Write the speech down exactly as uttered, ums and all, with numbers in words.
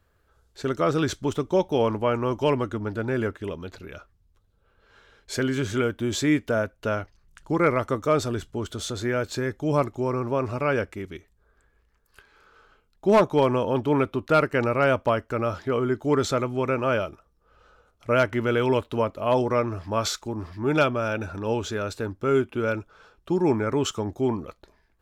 sillä kansallispuiston koko on vain noin kolmekymmentäneljä kilometriä. Selitys löytyy siitä, että Kurenrahkan kansallispuistossa sijaitsee Kuhankuonon vanha rajakivi. Kuhankuono on tunnettu tärkeänä rajapaikkana jo yli kuudensadan vuoden ajan. Rajakivelle ulottuvat Auran, Maskun, Mynämäen, Nousiaisten, Pöytyän, Turun ja Ruskon kunnat.